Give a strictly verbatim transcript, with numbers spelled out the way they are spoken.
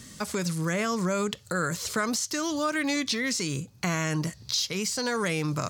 Off with Railroad Earth from Stillwater, New Jersey, and Chasing a Rainbow.